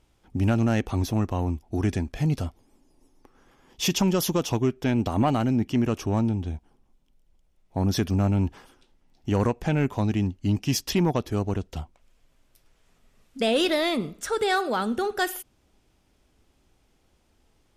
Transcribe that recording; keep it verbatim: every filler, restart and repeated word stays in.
미나 누나의 방송을 봐온 오래된 팬이다. 시청자 수가 적을 땐 나만 아는 느낌이라 좋았는데 어느새 누나는 여러 팬을 거느린 인기 스트리머가 되어버렸다. 내일은 초대형 왕돈가스